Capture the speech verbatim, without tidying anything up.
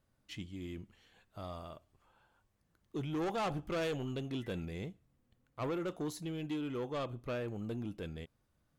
ചെയ്യുകയും ഒരു ലോകാഭിപ്രായം ഉണ്ടെങ്കിൽ തന്നെ അവരുടെ കോസിന് വേണ്ടി ഒരു ലോകാഭിപ്രായം ഉണ്ടെങ്കിൽ തന്നെ